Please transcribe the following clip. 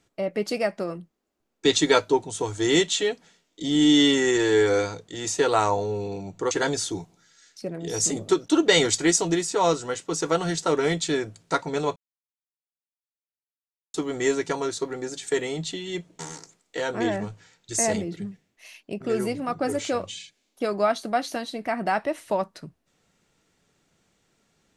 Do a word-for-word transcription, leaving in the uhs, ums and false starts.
É petit gâteau. Petit gâteau com sorvete e, e sei lá, um tiramisu. E assim, Tiramisu. tu- tudo bem, os três são deliciosos, mas pô, você vai no restaurante, tá comendo uma sobremesa que é uma sobremesa diferente e pff, é a mesma de É, é sempre. mesmo. Meio Inclusive, uma coisa que eu, broxante. que eu gosto bastante em cardápio é foto.